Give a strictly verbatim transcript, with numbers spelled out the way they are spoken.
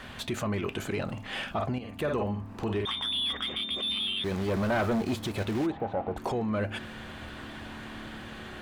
till familjeåterförening. Att neka dem på det men även icke-kategoriska saker kommer